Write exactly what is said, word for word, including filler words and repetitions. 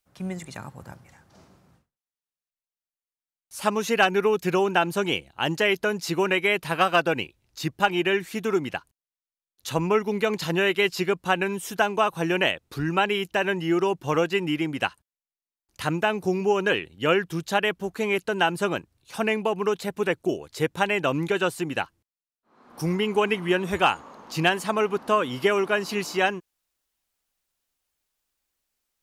김민수 기자가 보도합니다. 사무실 안으로 들어온 남성이 앉아있던 직원에게 다가가더니 지팡이를 휘두릅니다. 전몰군경 자녀에게 지급하는 수당과 관련해 불만이 있다는 이유로 벌어진 일입니다. 담당 공무원을 열두 차례 폭행했던 남성은 현행범으로 체포됐고 재판에 넘겨졌습니다. 국민권익위원회가 지난 삼월부터 이 개월간 실시한